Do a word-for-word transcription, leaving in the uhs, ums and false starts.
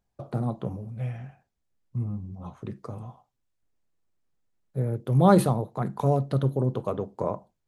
あったなと思うね。うん、アフリカ。えっと、マイさんは他に変わったところとかどっか